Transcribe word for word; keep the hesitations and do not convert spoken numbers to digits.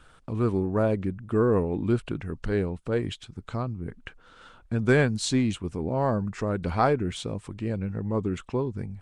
A little ragged girl lifted her pale face to the convict, and then, seized with alarm, tried to hide herself again in her mother's clothing.